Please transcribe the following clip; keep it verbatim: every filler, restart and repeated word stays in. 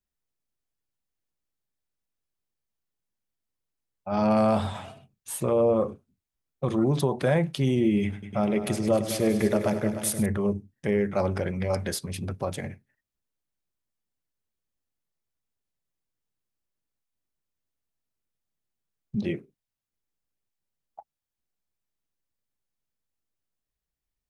So rules होते हैं कि लाइक किस हिसाब से डेटा पैकेट्स नेटवर्क पे ट्रैवल करेंगे और डेस्टिनेशन तक पहुंचेंगे। जी।